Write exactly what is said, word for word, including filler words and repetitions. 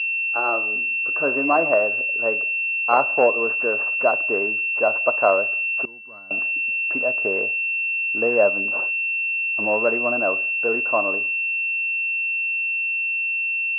Um, because in my head, like, I thought it was just Jack Day, Jasper Carrott, Joe Brand, Peter Kay, Leigh Evans, I'm already running out, Billy Connolly,